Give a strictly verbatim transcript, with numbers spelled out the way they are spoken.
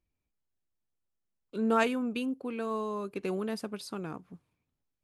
No hay un vínculo que te una a esa persona, po.